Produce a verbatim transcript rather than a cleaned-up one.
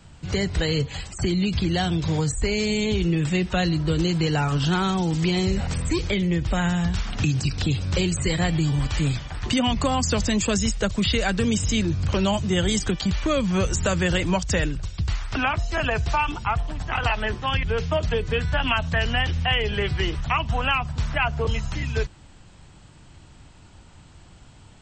Peut-être c'est lui qui l'a engrossé, il ne veut pas lui donner de l'argent, ou bien si elle n'est pas éduquée, elle sera déroutée. Pire encore, certaines choisissent d'accoucher à domicile, prenant des risques qui peuvent s'avérer mortels. Lorsque les femmes accouchent à la maison, le taux de décès maternel est élevé. En voulant accoucher à domicile, le